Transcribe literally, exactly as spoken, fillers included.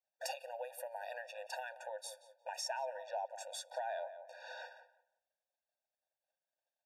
taken away from my energy and time towards my salary job, which was cryo.